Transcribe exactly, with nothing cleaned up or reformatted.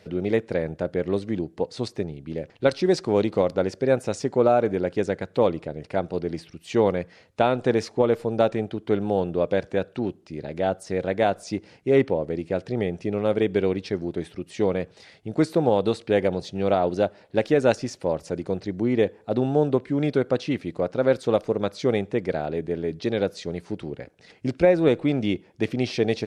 duemilatrenta per lo sviluppo sostenibile. L'arcivescovo ricorda l'esperienza secolare della Chiesa Cattolica nel campo dell'istruzione, tante le scuole fondate in tutto il mondo, aperte a tutti, ragazze e ragazzi e ai poveri che altrimenti non avrebbero ricevuto istruzione. In questo modo, spiega Monsignor Ausa, la Chiesa si sforza di contribuire ad un mondo più unito e pacifico attraverso la formazione integrale delle generazioni future. Il presule quindi definisce necessario